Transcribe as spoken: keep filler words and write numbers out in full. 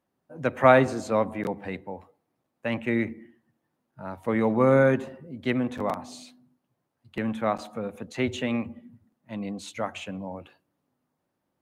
the praises of your people. Thank you uh, for your word given to us, given to us for, for teaching and instruction, Lord.